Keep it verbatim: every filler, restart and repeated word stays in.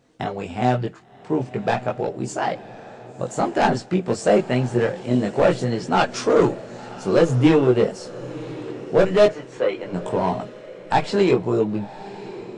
and we have the proof to back up what we say. But sometimes people say things that are in the question is not true. So let's deal with this. What does it say in the Quran? Actually, it will be